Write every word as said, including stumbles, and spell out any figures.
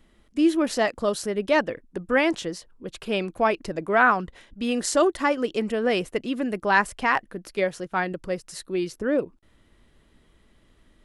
These were set closely together, the branches, which came quite to the ground, being so tightly interlaced that even the glass cat could scarcely find a place to squeeze through.